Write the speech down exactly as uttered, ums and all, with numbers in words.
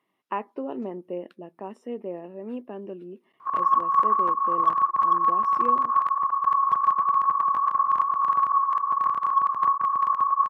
Actualmente la casa de Remy Pandolí es la sede de la Fundació